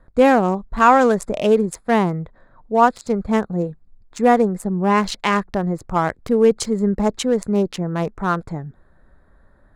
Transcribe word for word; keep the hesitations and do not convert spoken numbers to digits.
Darrell, powerless to aid his friend, watched intently, dreading some rash act on his part to which his impetuous nature might prompt him.